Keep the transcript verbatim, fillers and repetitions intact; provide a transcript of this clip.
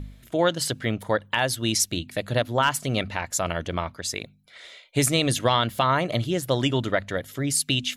for the Supreme Court as we speak that could have lasting impacts on our democracy. His name is Ron Fine, and he is the legal director at Free Speech